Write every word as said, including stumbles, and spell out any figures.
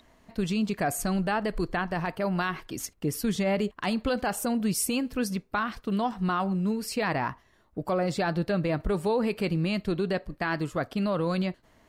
de indicação da deputada Raquel Marques, que sugere a implantação dos centros de parto normal no Ceará. O colegiado também aprovou o requerimento do deputado Joaquim Noronha